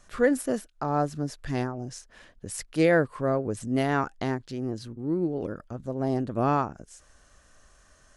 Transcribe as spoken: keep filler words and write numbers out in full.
Princess Ozma's palace. The Scarecrow was now acting as ruler of the land of Oz.